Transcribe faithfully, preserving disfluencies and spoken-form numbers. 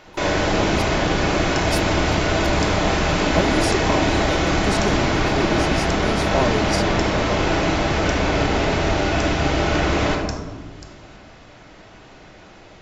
Are you surprised? I'm just getting curious as far as